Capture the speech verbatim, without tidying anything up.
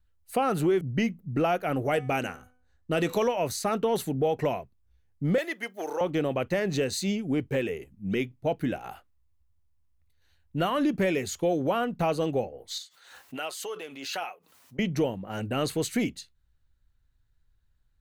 Fans wave big black and white banner. Now the color of Santos Football Club. Many people rock the number ten jersey wey Pele make popular. Now only Pele score one thousand goals. Now so them they shout, beat drum and dance for street.